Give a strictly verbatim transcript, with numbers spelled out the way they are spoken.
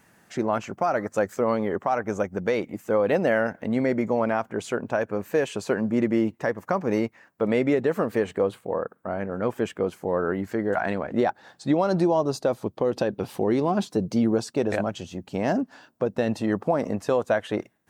actually launch your product. It's like throwing your product is like the bait. You throw it in there and you may be going after a certain type of fish, a certain B two B type of company, but maybe a different fish goes for it, right? Or no fish goes for it, or you figure it out. Anyway, yeah. So you want to do all this stuff with prototype before you launch to de-risk it as yeah. much as you can. But then to your point, until it's actually